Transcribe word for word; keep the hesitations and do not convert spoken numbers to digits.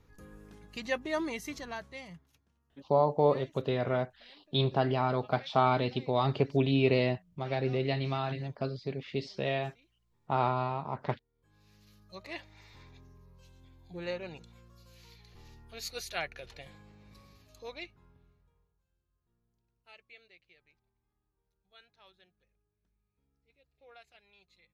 कि जब भी हम एसी चलाते हैं fuoco e poter intagliare o cacciare, tipo anche pulire magari degli animali nel caso si riuscisse a, a cacciare. Okay Bolero नहीं, और इसको स्टार्ट करते हैं। हो गई? आरपीएम देखिए अभी वन थाउजेंड पे, ठीक है, थोड़ा सा नीचे